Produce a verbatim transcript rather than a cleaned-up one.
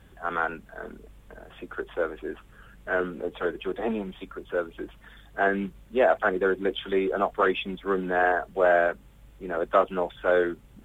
Amman um, uh, secret services, um, sorry, the Jordanian secret services. And yeah, apparently there is literally an operations room there where, you know, a dozen or so